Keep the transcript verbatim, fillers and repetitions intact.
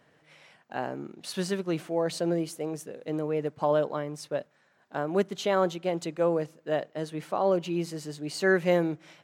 um, specifically for some of these things that, in the way that Paul outlines, but um, with the challenge, again, to go with that as we follow Jesus, as we serve him,